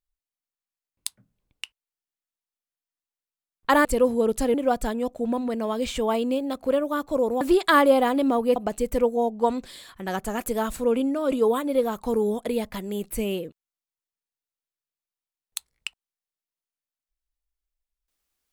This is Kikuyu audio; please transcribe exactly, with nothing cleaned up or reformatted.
Arate ruhuo rutari ni rwatanywo kuma mwena wa gicua-ini na kuria rugakorwo rwa thi ariera ni maugite batite rugongo na gatagati ga bururi no riua ni rigakorwo riakanite.